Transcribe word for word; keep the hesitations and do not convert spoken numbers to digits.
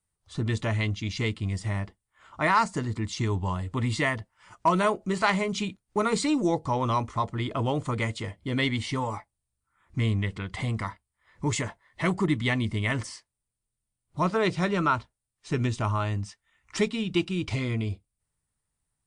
said Mister Henchy, shaking his head. "I asked the little shoe boy, but he said, 'Oh now, Mister Henchy, when I see work going on properly I won't forget you, you may be sure.' Mean little tinker! Usha, how could he be anything else?" "What did I tell you, Mat?" said Mister Hynes. "Tricky Dicky Tierney."